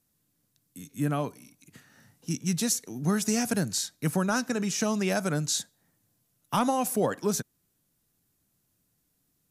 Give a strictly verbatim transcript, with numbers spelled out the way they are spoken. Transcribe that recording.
you know, you, you just, where's the evidence? If we're not going to be shown the evidence, I'm all for it. Listen.